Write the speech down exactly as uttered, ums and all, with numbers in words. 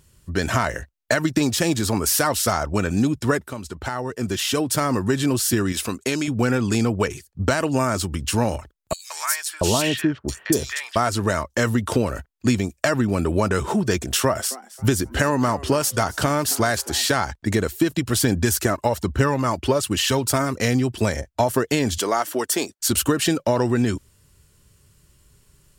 been higher. Everything changes on the South Side when a new threat comes to power in the Showtime original series from Emmy winner Lena Waithe. Battle lines will be drawn. Alliances, Alliances will shift. Lies around every corner, leaving everyone to wonder who they can trust. Visit ParamountPlus.com slash The Chi to get a fifty percent discount off the Paramount Plus with Showtime annual plan. Offer ends July fourteenth. Subscription auto-renew.